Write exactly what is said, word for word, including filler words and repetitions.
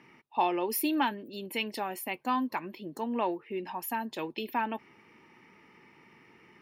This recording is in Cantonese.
何老師問現正在石崗錦田公路勸學生早啲返屋